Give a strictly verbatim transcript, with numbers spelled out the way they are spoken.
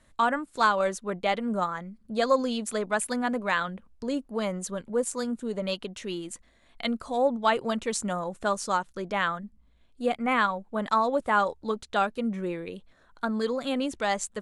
Autumn flowers were dead and gone, yellow leaves lay rustling on the ground, bleak winds went whistling through the naked trees, and cold white winter snow fell softly down. Yet now, when all without looked dark and dreary, on little Annie's breast the